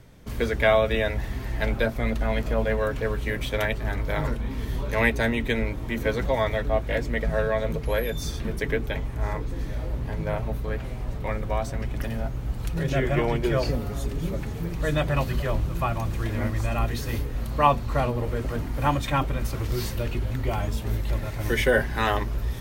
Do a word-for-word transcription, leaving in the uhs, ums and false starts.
Physicality and, and definitely on the penalty kill, they were they were huge tonight. And um, you know, anytime you can be physical on their top guys, make it harder on them to play, it's it's a good thing. Um, and uh, hopefully, going into Boston, we continue that. Right in that penalty kill. Right in that penalty kill, the five on three there. I mean, that obviously riled the crowd a little bit, but but how much confidence of a boost did that give you guys when you killed that penalty? For sure. Um,